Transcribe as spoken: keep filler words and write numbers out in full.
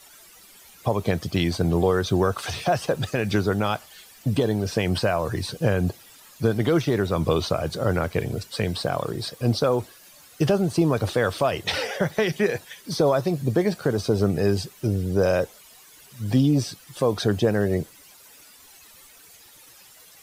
public entities and the lawyers who work for the asset managers are not getting the same salaries, and the negotiators on both sides are not getting the same salaries. And so it doesn't seem like a fair fight, right? So I think the biggest criticism is that these folks are generating